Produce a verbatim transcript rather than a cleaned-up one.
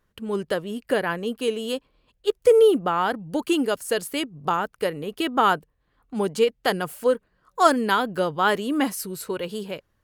ملتوی کرانے کے لیے اتنی بار بکنگ افسر سے بات کرنے کے بعد مجھے تنفر اور ناگواری محسوس ہو رہی ہے۔